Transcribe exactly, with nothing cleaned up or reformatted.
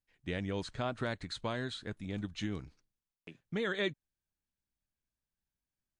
Danielle's contract expires at the end of June. Mayor Ed